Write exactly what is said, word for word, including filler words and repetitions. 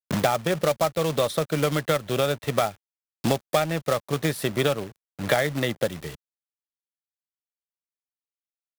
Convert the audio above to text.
ଡାବେ ପ୍ରପାତରୁ ଦଶ କିଲୋମିଟର ଦୂରରେ ଥିବା ମୁପ୍ପାନେ ପ୍ରକୃତି ଶିବିରରୁ ଗାଇଡ୍ ନେଇପାରିବେ।